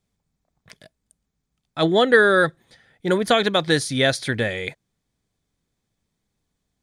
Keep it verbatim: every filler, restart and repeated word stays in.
I wonder, you know, we talked about this yesterday.